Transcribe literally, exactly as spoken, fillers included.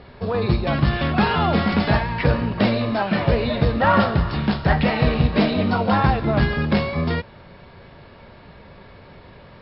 Way, oh, that couldn't be my baby, no, that can't be my wife.